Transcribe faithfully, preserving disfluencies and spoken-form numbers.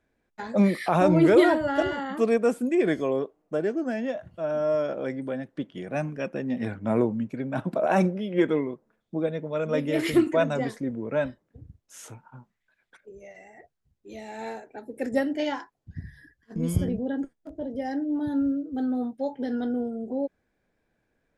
Enggak kan cerita sendiri. Kalau tadi aku nanya uh, lagi banyak pikiran katanya. Ya nggak lo mikirin apa lagi gitu loh. Bukannya kemarin lagi having fun habis liburan. Iya, ya tapi kerjaan kayak habis hmm. liburan tuh kerjaan men- menumpuk dan menunggu.